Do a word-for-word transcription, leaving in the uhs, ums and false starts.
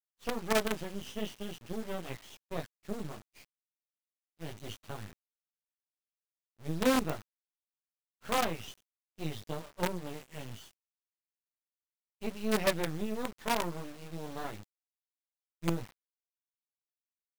So, brothers and sisters, do not expect too much at this time. Remember, Christ is the only answer. If you have a real problem in your life, you